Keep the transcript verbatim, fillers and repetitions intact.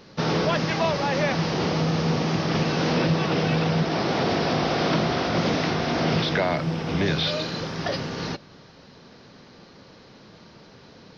Watch your boat right here. Scott missed.